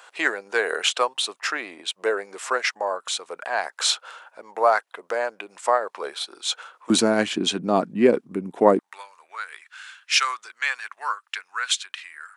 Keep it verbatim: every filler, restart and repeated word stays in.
Here and there, stumps of trees bearing the fresh marks of an axe, and black abandoned fireplaces, whose ashes had not yet been quite blown away, showed that men had worked and rested here